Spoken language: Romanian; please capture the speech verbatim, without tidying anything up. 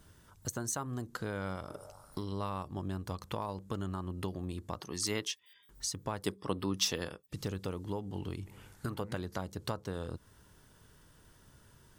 Asta înseamnă că la momentul actual, până în anul două mii patruzeci, se poate produce pe teritoriul globului, în totalitate, toată